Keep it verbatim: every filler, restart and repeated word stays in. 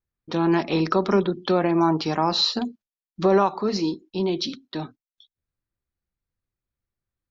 Washington e il coproduttore Monty Ross, volò così in Egitto.